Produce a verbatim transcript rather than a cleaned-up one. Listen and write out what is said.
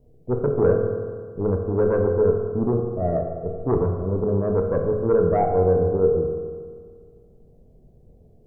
What's the flip? We're going to see whether the student uh, is student, and we're going to notice that this little dot over here is